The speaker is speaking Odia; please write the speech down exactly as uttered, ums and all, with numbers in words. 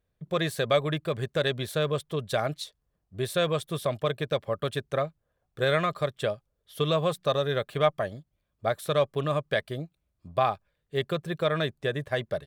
ଏପରି ସେବାଗୁଡ଼ିକ ଭିତରେ ବିଷୟବସ୍ତୁ ଯାଞ୍ଚ, ବିଷୟବସ୍ତୁ ସମ୍ପର୍କିତ ଫଟୋଚିତ୍ର, ପ୍ରେରଣ ଖର୍ଚ୍ଚ ସୁଲଭ ସ୍ତରରେ ରଖିବା ପାଇଁ ବାକ୍ସର ପୁନଃପ୍ୟାକିଂ ବା ଏକତ୍ରୀକରଣ ଇତ୍ୟାଦି ଥାଇପାରେ ।